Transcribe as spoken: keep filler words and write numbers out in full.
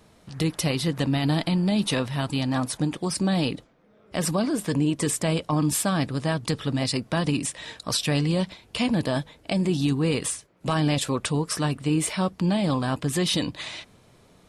dictated the manner and nature of how the announcement was made. As well as the need to stay on side with our diplomatic buddies, Australia, Canada and the U S. Bilateral talks like these help nail our position